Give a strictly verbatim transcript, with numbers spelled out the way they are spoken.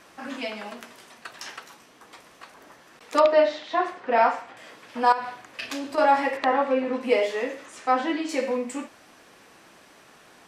gnieniu. To też Szastpras na półtora hektarowej rubieży sparzyli się buńczucy